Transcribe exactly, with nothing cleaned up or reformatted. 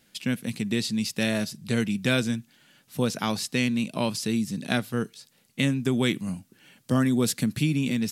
Strength and Conditioning Staff's Dirty Dozen for his outstanding off-season efforts in the weight room. Bernie was competing in his